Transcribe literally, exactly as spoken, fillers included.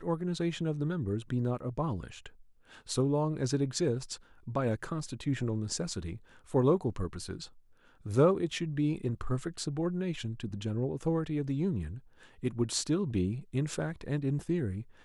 organization of the members be not abolished, so long as it exists by a constitutional necessity for local purposes, though it should be in perfect subordination to the general authority of the Union, it would still be, in fact and in theory,